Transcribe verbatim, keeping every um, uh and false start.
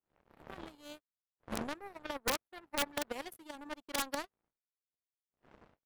இன்னமும் உங்களை work from ஹோம்ல வேலை செய்ய அனுமதிக்கிறாங்க?